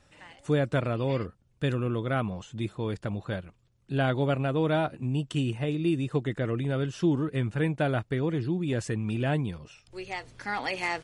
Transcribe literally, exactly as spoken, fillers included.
Fue aterrador, pero lo logramos, dijo esta mujer. La gobernadora Nikki Haley dijo que Carolina del Sur enfrenta las peores lluvias en mil años.